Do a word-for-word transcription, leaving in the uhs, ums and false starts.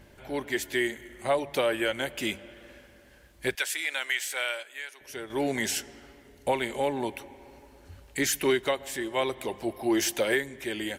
kurkisti hautaa ja näki, että siinä missä Jeesuksen ruumis oli ollut, istui kaksi valkopukuista enkeliä.